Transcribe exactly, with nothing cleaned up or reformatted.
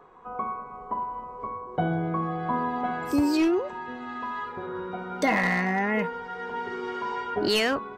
You. There. You.